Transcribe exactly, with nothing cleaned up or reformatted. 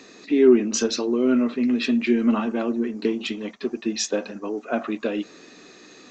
experience as a learner of English and German, I value engaging activities that involve everyday